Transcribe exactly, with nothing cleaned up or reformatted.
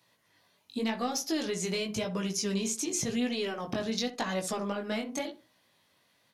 In agosto i residenti abolizionisti si riunirono per rigettare formalmente